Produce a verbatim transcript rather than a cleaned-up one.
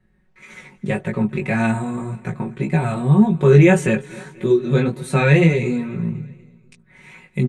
Ya está complicado, está complicado. Podría ser. Tú, bueno, tú sabes, en, en